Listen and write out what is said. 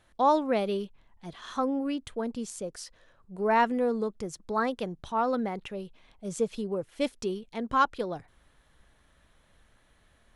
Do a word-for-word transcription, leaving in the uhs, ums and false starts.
Already, at hungry twenty-six, Gravener looked as blank and parliamentary as if he were fifty and popular.